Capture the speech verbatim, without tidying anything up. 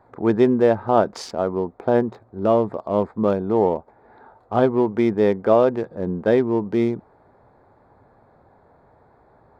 Within their hearts I will plant love of my law. I will be their God, and they will be